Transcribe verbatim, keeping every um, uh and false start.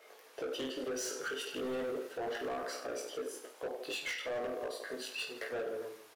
Der Titel des Richtlinienvorschlags heißt jetzt "Optische Strahlung aus künstlichen Quellen".